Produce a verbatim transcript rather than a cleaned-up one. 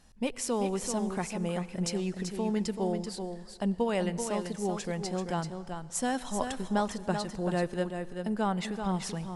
Mix all Mix with some cracker meal until you can form into balls, and boil in salted water until done. Serve hot with melted butter poured over them, and garnish with parsley.